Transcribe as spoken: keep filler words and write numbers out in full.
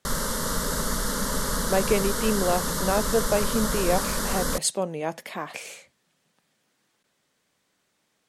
Mae gen i deimlad nad fyddai hi'n deall heb esboniad call.